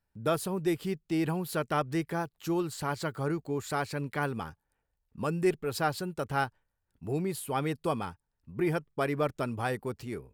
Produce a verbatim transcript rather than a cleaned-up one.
दसौँदेखि तेह्रौँ शताब्दीका चोल शासकहरूको शासनकालमा मन्दिर प्रशासन तथा भूमि स्वामित्वमा बृहत् परिवर्तन भएको थियो।